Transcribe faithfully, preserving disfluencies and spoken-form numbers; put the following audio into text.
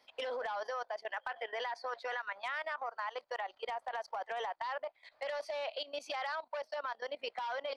y los jurados de votación a partir de las ocho de la mañana, jornada electoral que irá hasta las cuatro de la tarde, pero se iniciará un puesto de mando unificado en el